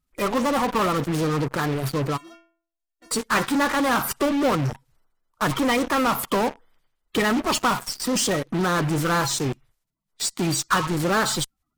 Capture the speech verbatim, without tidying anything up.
Εγώ δεν έχω πρόβλημα με την Blizzard να το κάνει αυτό το πράγμα. Αρκεί να κάνει αυτό μόνο. Αρκεί να ήταν αυτό και να μην προσπαθούσε να αντιδράσει στις αντιδράσεις